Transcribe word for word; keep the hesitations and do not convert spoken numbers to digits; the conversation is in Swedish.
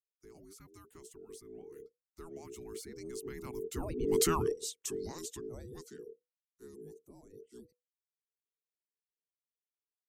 They always have their customers in mind. Their modular seating is made out of durable materials to last and grow with you. And with you